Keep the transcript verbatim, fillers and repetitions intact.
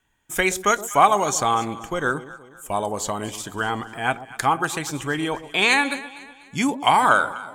Facebook, follow us on Twitter, follow us on Instagram at Conversations Radio, and you are